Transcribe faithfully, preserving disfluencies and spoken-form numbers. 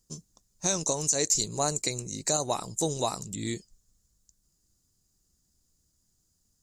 香港仔田灣徑而家橫風橫雨